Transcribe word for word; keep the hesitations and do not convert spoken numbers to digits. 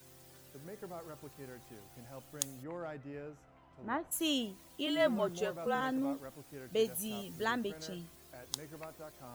The MakerBot Replicator two can help bring your ideas to life. Merci. Il est mon Dieu plan. Bedi Blambechi. At makerbot dot com.